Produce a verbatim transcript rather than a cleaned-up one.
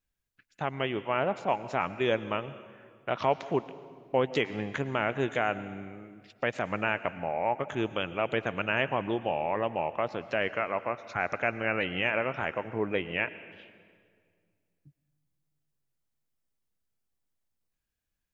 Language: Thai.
ทำมาอยู่ประมาณสักสองสามเดือนมั้งแล้วเขาผุดโปรเจกต์หนึ่งขึ้นมาก็คือการไปสัมมนากับหมอก็คือเหมือนเราไปสัมมนาให้ความรู้หมอแล้วหมอก็สนใจก็เราก็ขายประกันอะไรอย่างเงี้ยแล้วก็ขายกองทุนอะไรอย่างเงี้ย